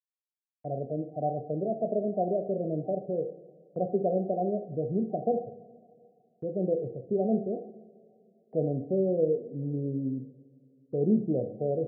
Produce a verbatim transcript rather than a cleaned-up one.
Para, para responder a esta pregunta habría que remontarse prácticamente al año dos mil catorce, que es donde efectivamente comencé mi periplo por